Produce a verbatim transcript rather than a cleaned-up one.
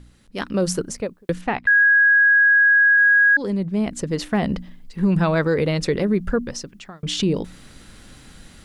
the utmost that the scout could effect, in advance of his friend, to whom, however, it answered every purpose of a charmed shield.